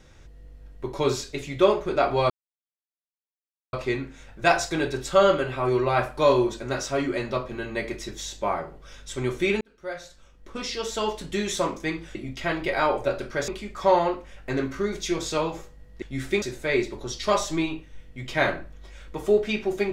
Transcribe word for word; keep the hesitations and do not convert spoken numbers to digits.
Because if you don't put that work in, that's going to determine how your life goes, and that's how you end up in a negative spiral. So when you're feeling depressed, push yourself to do something that you can get out of that depression. Think you can't, and then prove to yourself that you think it's a phase, because trust me, you can. Before people think